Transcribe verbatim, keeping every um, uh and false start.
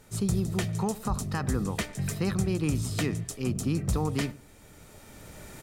Asseyez-vous confortablement, fermez les yeux et détendez-vous.